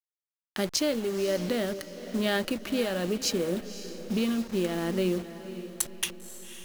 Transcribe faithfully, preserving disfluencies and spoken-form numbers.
acel i wi adek nyaka ki pyera abicel bino pyera aryo.